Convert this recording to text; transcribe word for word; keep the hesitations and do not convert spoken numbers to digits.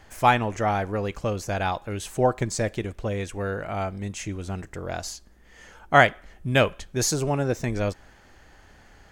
final drive really closed that out. There was four consecutive plays where uh, Minshew was under duress. All right, note, this is one of the things I was